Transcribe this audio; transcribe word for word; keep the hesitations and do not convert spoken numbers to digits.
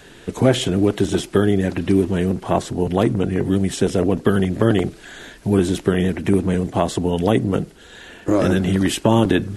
The question of what does this burning have to do with my own possible enlightenment? Here, Rumi says, I want burning, burning. And what does this burning have to do with my own possible enlightenment? Right. And then he responded,